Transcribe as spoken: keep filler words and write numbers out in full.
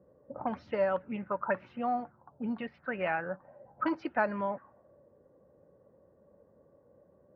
conserve une vocation industrielle, principalement